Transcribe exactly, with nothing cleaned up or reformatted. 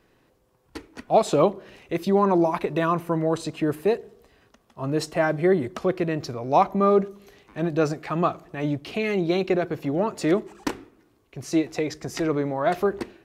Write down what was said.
Also, if you want to lock it down for a more secure fit, on this tab here, you click it into the lock mode and it doesn't come up. Now you can yank it up if you want to. You can see it takes considerably more effort,